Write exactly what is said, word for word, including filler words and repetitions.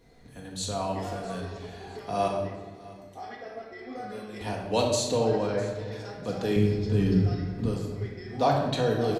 and himself, and then uh, and then they had one stowaway, but they the the documentary really